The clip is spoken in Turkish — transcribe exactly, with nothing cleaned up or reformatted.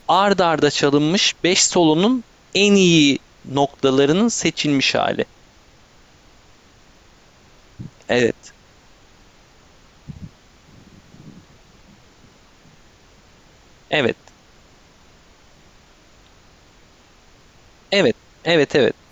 ard arda çalınmış beş solonun en iyi noktalarının seçilmiş hali. Evet. Evet. Evet. Evet, evet.